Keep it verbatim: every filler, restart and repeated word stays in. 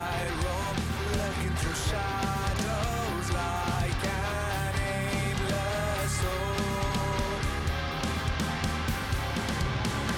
I roam, looking through shadows like an aimless soul.